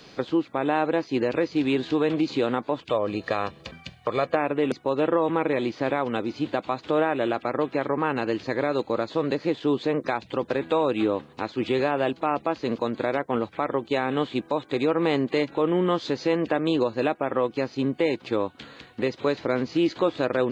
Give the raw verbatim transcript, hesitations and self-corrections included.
sus palabras y de recibir su bendición apostólica. Por la tarde el obispo de Roma realizará una visita pastoral a la parroquia romana del Sagrado Corazón de Jesús en Castro Pretorio. A su llegada el Papa se encontrará con los parroquianos y posteriormente con unos sesenta amigos de la parroquia sin techo. Después Francisco se reunirá